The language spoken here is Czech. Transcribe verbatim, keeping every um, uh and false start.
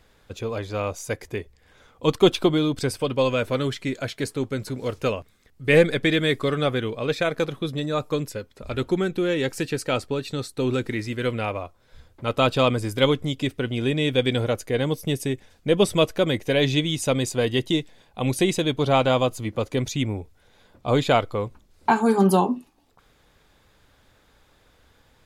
Začal až za sekty. Od kočkobylů přes fotbalové fanoušky až ke stoupencům Ortela. Během epidemie koronaviru ale Šárka trochu změnila koncept a dokumentuje, jak se česká společnost s touhle krizí vyrovnává. Natáčela mezi zdravotníky v první linii ve Vinohradské nemocnici nebo s matkami, které živí sami své děti a musí se vypořádávat s výpadkem příjmů. Ahoj Šárko. Ahoj Honzo.